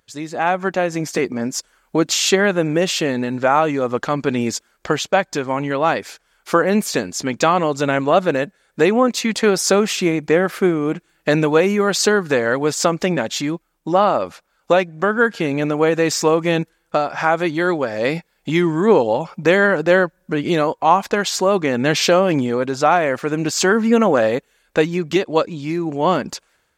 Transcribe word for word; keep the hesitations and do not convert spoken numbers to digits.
These advertising statements would share the mission and value of a company's perspective on your life. For instance, McDonald's, and I'm loving it, they want you to associate their food and the way you are served there with something that you love. Like Burger King and the way they slogan, uh, have it your way, you rule. They're, they're, you know, off their slogan, they're showing you a desire for them to serve you in a way that you get what you want.